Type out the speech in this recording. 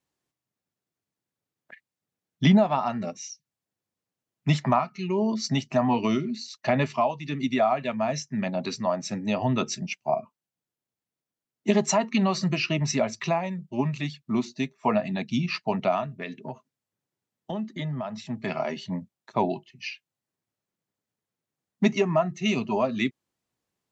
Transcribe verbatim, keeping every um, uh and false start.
Lina war anders. Nicht makellos, nicht glamourös, keine Frau, die dem Ideal der meisten Männer des neunzehnten Jahrhunderts entsprach. Ihre Zeitgenossen beschrieben sie als klein, rundlich, lustig, voller Energie, spontan, weltoffen und in manchen Bereichen chaotisch. Mit ihrem Mann Theodor lebte